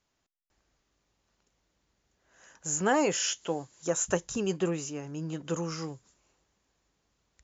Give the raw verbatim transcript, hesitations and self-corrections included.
знаешь что я с такими друзьями не дружу